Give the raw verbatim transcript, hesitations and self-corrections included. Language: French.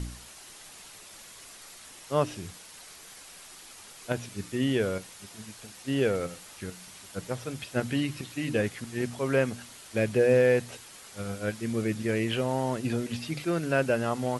Non, c'est ah, c'est des pays, euh, des conditions de vie euh, que que pas personne. Puis c'est un pays qui tu sais, il a accumulé les problèmes, la dette, euh, les mauvais dirigeants. Ils ont eu le cyclone là dernièrement